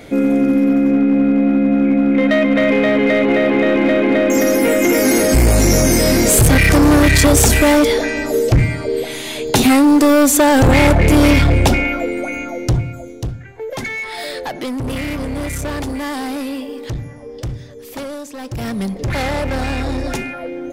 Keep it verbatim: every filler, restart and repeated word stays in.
Something just right. Candles are ready. I've been needing this all night. Feels like I'm in heaven.